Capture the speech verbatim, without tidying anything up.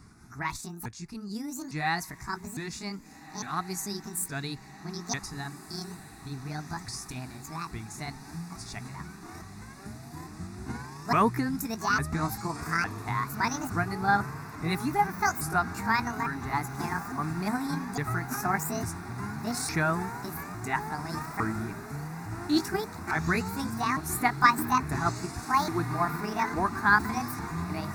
aggressions that you can use in jazz for composition, and obviously you can study when you get to them in the real book standards. With that being said, let's check it out. Welcome to the Jazz Piano School podcast. My name is Brendan Lowe, and if you've ever felt stuck trying to learn jazz piano from a million different sources, this show is definitely for you. Each week, I break things down step by step to help you play with more freedom, more confidence, and a